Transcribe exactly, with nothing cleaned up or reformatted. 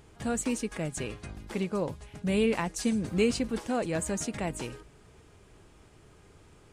세 시까지, 그리고 매일 아침 네 시부터 여섯 시까지.